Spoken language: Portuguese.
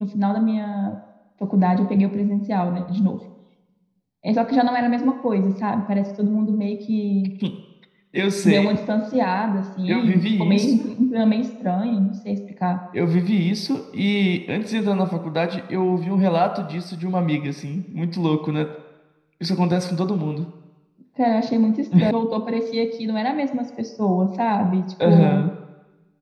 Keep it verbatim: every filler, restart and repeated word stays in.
no final da minha faculdade eu peguei o presencial, né, de novo. É só que já não era a mesma coisa, sabe? Parece que todo mundo meio que Eu deu uma sei, distanciada, eu assim, ficou vivi meio, isso. um clima meio estranho, não sei explicar. Eu vivi isso e antes de entrar na faculdade eu ouvi um relato disso de uma amiga, assim, muito louco, né? Isso acontece com todo mundo. Cara, eu achei muito estranho. Voltou, parecia que não era as mesmas pessoas, sabe? Tipo, Aham.